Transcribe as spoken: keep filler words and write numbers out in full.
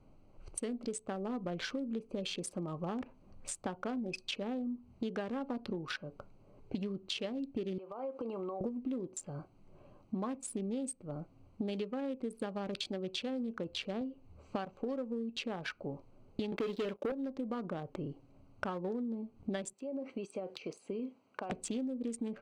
В центре стола большой блестящий самовар, стаканы с чаем и гора ватрушек. Пьют чай, переливая понемногу в блюдца. Мать семейства наливает из заварочного чайника чай в фарфоровую чашку. Интерьер комнаты богатый. Колонны, на стенах висят часы, картины в резных